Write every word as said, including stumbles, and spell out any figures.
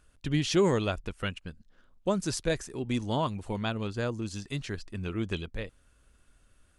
"To be sure," laughed the Frenchman. "One suspects it will be long before Mademoiselle loses interest in the Rue de la Paix."